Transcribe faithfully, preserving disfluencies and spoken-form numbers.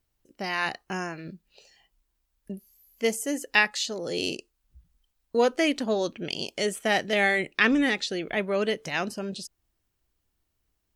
that um, this is actually, what they told me is that there are, I'm going to actually, I wrote it down, so I'm just,